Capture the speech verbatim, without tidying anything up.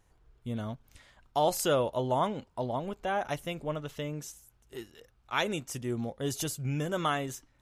you know. Also, along along with that, I think one of the things I need to do more is just minimize